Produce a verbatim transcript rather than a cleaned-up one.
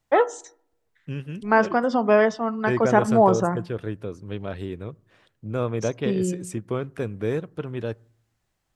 ¿Ves? Ujú, Más cuando son bebés son una sí, cosa cuando son todos hermosa. cachorritos, me imagino. No, mira que sí, Sí. sí puedo entender, pero mira.